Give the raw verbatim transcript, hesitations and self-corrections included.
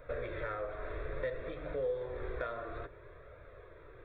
that we have an equal balance